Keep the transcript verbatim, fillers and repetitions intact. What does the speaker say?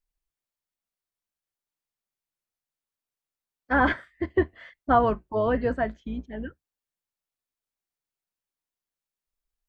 Ah, sabor pollo, salchicha, ¿no?